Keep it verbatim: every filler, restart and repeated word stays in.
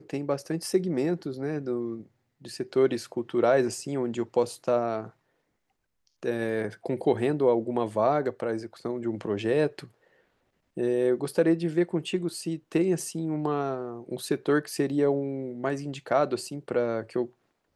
tem bastante segmentos, né, do, de setores culturais, assim, onde eu posso estar é, concorrendo a alguma vaga para a execução de um projeto. É, eu gostaria de ver contigo se tem, assim, uma, um setor que seria um mais indicado, assim, para que eu